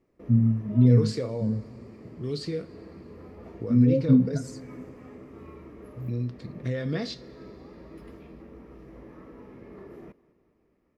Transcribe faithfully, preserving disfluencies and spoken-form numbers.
مم، هي مين؟ روسيا اه، روسيا وامريكا ممكن. بس. ممكن هي ماشي.